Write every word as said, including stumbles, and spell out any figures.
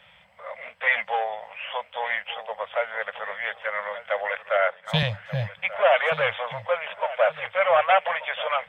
un tempo sotto, i, sotto passaggi delle ferrovie c'erano i tavolettari, no? Sì, sì. I quali adesso sono quasi scomparsi, però a Napoli ci sono ancora.